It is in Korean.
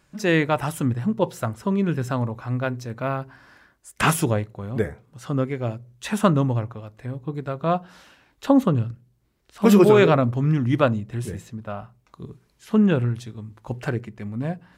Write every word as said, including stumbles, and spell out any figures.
강간죄가 다수입니다. 형법상 성인을 대상으로 강간죄가 다수가 있고요. 네. 서너 개가 최소한 넘어갈 것 같아요. 거기다가 청소년 성보호에 관한 법률 위반이 될 수 네. 있습니다. 그 손녀를 지금 겁탈했기 때문에